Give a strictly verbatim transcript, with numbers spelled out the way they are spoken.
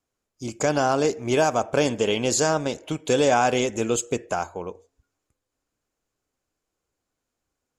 Il canale mirava a prendere in esame tutte le aree dello spettacolo.